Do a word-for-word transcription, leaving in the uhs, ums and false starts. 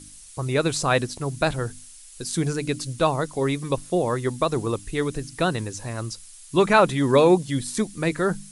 On the other side, it's no better. As soon as it gets dark, or even before, your brother will appear with his gun in his hands. Look out, you rogue, you soup maker!